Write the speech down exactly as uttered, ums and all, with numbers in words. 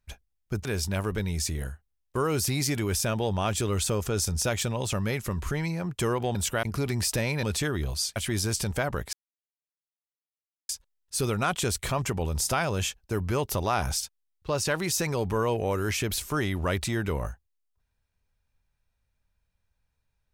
but it has never been easier. Burrow's easy-to-assemble modular sofas and sectionals are made from premium, durable, and scratch, including stain and materials, scratch-resistant fabrics. So they're not just comfortable and stylish, they're built to last. Plus, every single Burrow order ships free right to your door.